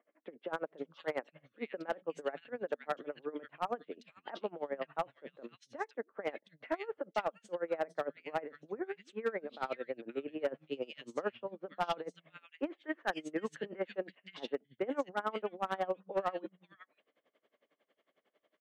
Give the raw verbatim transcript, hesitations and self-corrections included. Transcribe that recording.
Doctor Jonathan Krantz, who's the medical director in the Department of Rheumatology at Memorial Health System. Doctor Krantz, tell us about psoriatic arthritis. We're hearing about it in the media, seeing commercials about it. Is this a new condition? Has it been around a while, or are we